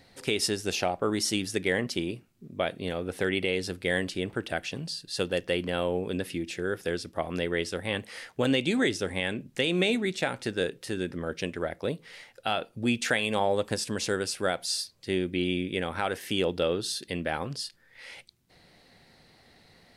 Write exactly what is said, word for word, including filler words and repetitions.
cases, the shopper receives the guarantee, but you know the thirty days of guarantee and protections, so that they know in the future if there's a problem, they raise their hand. When they do raise their hand, they may reach out to the to the, the merchant directly. Uh, we train all the customer service reps to be, you know, how to field those inbounds.